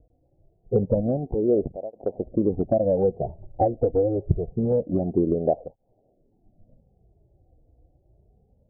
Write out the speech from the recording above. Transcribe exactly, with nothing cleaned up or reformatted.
El cañón podía disparar proyectiles de carga hueca, alto poder explosivo y antiblindaje.